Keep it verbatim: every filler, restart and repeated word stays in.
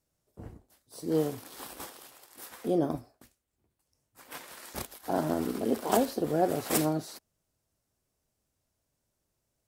to, you know, um, balik ayos rin ba? So,